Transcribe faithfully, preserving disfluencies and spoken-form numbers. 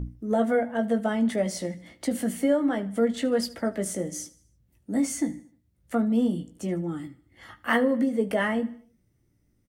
lover of the vine dresser, to fulfill my virtuous purposes. Listen, for me, dear one, I will be the guide